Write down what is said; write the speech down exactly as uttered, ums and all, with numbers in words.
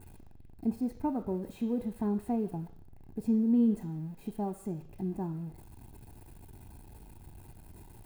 and it is probable that she would have found favour, but in the meantime she fell sick and died.